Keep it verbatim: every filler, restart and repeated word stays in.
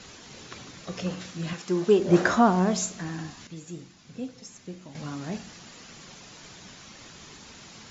Okay, you have to wait. The cars are busy. Okay, just wait for a while, right?